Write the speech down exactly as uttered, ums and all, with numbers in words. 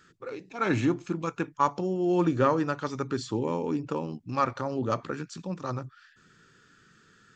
Para interagir, eu prefiro bater papo ou ligar ou ir na casa da pessoa, ou então marcar um lugar para a gente se encontrar, né?